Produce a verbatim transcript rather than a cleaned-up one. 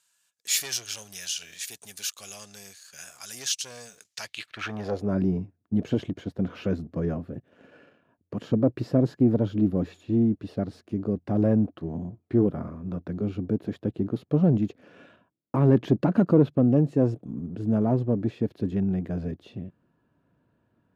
świeżych żołnierzy, świetnie wyszkolonych, e, ale jeszcze takich, którzy nie zaznali, nie przeszli przez ten chrzest bojowy. Potrzeba pisarskiej wrażliwości i pisarskiego talentu pióra do tego, żeby coś takiego sporządzić. Ale czy taka korespondencja z- znalazłaby się w codziennej gazecie?